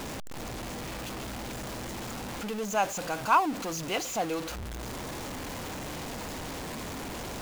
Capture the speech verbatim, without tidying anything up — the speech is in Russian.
привязаться к аккаунту сбер салют